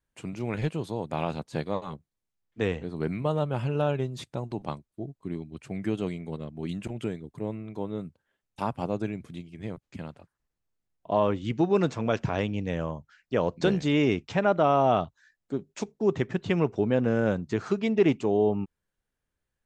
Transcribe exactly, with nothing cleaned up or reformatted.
존중을 해줘서 나라 자체가 네. 그래서 웬만하면 할랄인 식당도 많고 그리고 뭐 종교적인 거나 뭐 인종적인 거 그런 거는 다 받아들이는 분위기긴 해요, 캐나다. 어, 이 부분은 정말 다행이네요. 이게 네. 어쩐지 캐나다 그 축구 대표팀을 보면은 이제 흑인들이 좀